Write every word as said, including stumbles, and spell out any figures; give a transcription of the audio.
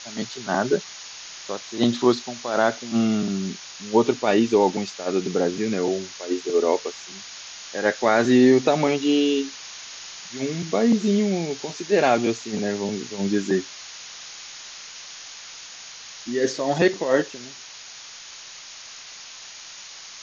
praticamente nada. Só que se a gente fosse comparar com um, um outro país ou algum estado do Brasil, né, ou um país da Europa, assim, era quase o tamanho de, de um paísinho considerável, assim, né, vamos, vamos dizer. E é só um recorte, né?